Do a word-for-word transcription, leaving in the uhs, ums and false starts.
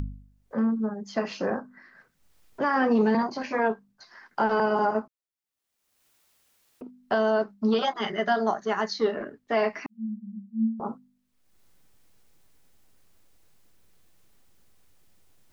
嗯，确实。那你们就是呃呃爷爷奶奶的老家去再看吗？